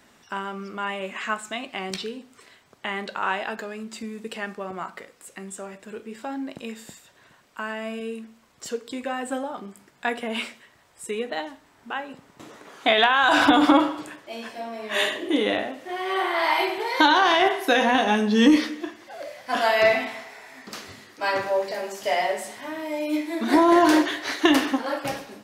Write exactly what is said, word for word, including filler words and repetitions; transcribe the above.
Um, my housemate Angie and I are going to the Camberwell markets, and so I thought it would be fun if I took you guys along. Okay, see you there. Bye. Hello. Are you filming already? Yeah. Hi. Hi. Say hi, Angie. Hello. My walk down the stairs. Hi. I like